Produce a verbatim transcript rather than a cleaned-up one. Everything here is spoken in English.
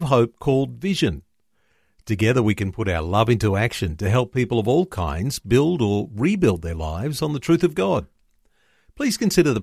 hope called Vision. Together we can put our love into action to help people of all kinds build or rebuild their lives on the truth of God. Please consider the